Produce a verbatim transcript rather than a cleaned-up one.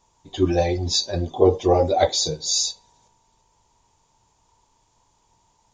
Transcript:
Two lanes and quad road access.